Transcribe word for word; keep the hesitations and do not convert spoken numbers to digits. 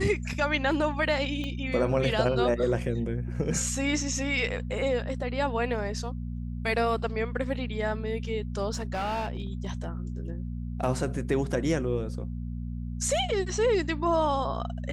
caminando por ahí y Para molestarle mirando. a la gente. Sí, sí, sí, eh, estaría bueno eso. Pero también preferiría medio que todo se acaba y ya está, ¿entendés? Ah, o sea, ¿te, te gustaría luego de eso? Sí, sí, tipo,